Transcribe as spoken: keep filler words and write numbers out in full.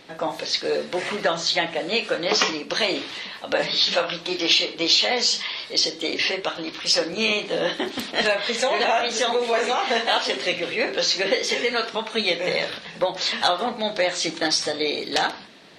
Parce que beaucoup d'anciens Canet connaissent les braies. Ah ben, ils fabriquaient des, ch- des chaises et c'était fait par les prisonniers de, de la prison, de la prison. Vos voisins. Alors c'est très curieux parce que c'était notre propriétaire. Bon, alors donc mon père s'est installé là